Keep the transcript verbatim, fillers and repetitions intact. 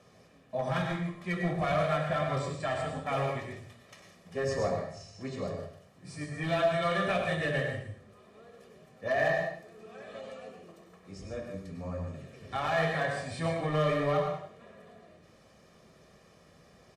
Ohani keku payona kambo si chasu kukarogide. Guess what? Which one? Si dila dila leta tengene. Eh? It's not with money. Ay, kasi shongulo iwa.